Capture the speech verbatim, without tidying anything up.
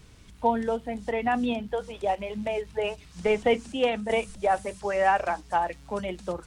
con los entrenamientos y ya en el mes de, de septiembre ya se pueda arrancar con el torneo.